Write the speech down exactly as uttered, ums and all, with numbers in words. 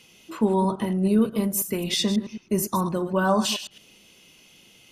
Pool and new end station is on the Welsh